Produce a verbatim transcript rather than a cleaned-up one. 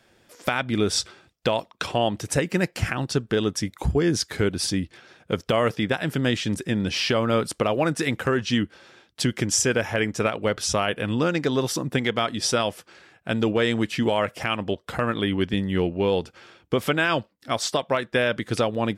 fabulous dot com to take an accountability quiz courtesy of Dorothy. That information's in the show notes, but I wanted to encourage you to consider heading to that website and learning a little something about yourself and the way in which you are accountable currently within your world. But for now, I'll stop right there because I want to